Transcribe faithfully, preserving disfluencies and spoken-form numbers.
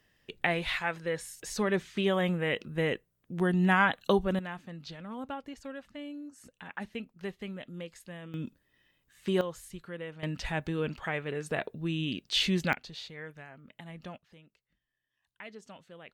I have this sort of feeling that that we're not open enough in general about these sort of things. I think the thing that makes them feel secretive and taboo and private is that we choose not to share them. And I don't think, I just don't feel like